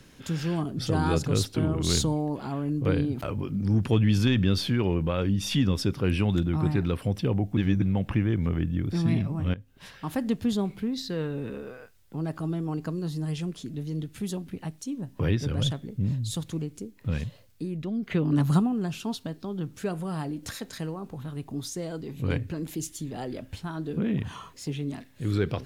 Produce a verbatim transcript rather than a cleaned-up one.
Toujours jazz, gospel, soul, R and B. Ouais. Vous produisez, bien sûr, bah, ici, dans cette région des deux ouais. côtés de la frontière, beaucoup d'événements privés, vous m'avez dit aussi. Ouais, ouais. Ouais. En fait, de plus en plus, euh, on, a quand même, on est quand même dans une région qui devient de plus en plus active, oui, le Bas-Chablais, mmh. surtout l'été. Ouais. Et donc, on a vraiment de la chance maintenant de ne plus avoir à aller très très loin pour faire des concerts, de ouais. plein de festivals, il y a plein de... Oui. Oh, c'est génial. Et vous avez, part...